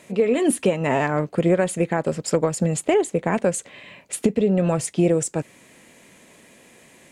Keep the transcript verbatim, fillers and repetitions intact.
Gelinskienė, kuri yra sveikatos apsaugos ministerijos sveikatos stiprinimo skyriaus pat